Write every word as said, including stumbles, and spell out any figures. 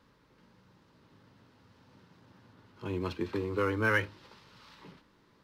Oh, you must be feeling very merry.